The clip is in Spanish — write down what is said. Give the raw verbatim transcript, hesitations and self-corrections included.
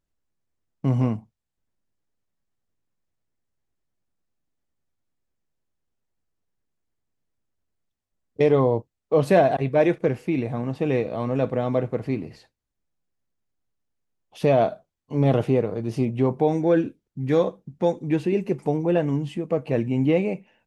Ujú. Pero, o sea, hay varios perfiles, a uno se le, a uno le aprueban varios perfiles. O sea, me refiero, es decir, yo pongo el, yo, pon- yo soy el que pongo el anuncio para que alguien llegue,